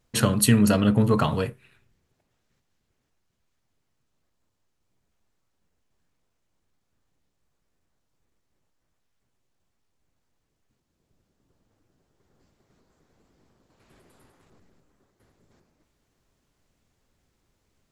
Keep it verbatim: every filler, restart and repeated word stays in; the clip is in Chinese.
程进入咱们的工作岗位。